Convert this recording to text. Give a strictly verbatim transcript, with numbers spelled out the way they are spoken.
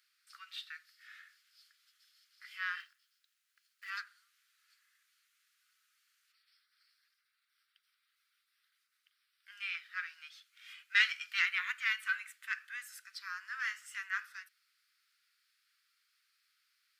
Grundstück. Ja. Ja. Nee, habe ich nicht. Ich meine, der, der hat ja jetzt auch nichts Böses getan, ne? Weil es ist ja nachvollziehbar.